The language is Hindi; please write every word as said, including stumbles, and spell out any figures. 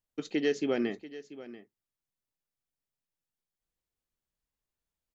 उसके जैसी बने उसके जैसी बने